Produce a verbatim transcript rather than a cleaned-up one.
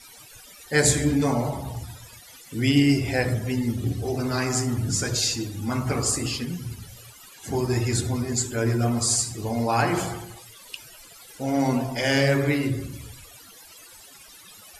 As you know, we have been organizing such a mantra session for the His Holiness Dalai Lama's long life on every